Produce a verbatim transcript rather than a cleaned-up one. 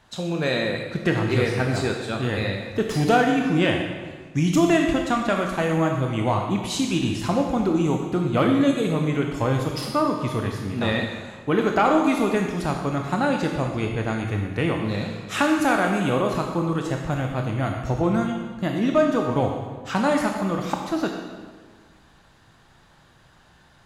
청문회 그때 당시였죠. 예, 당시였죠. 예. 예. 근데 두 달 이후에 위조된 표창장을 사용한 혐의와 입시비리, 사모펀드 의혹 등 열네 개 혐의를 더해서 추가로 기소를 했습니다. 네. 원래 그 따로 기소된 두 사건은 하나의 재판부에 배당이 됐는데요. 네. 한 사람이 여러 사건으로 재판을 받으면 법원은 그냥 일반적으로 하나의 사건으로 합쳐서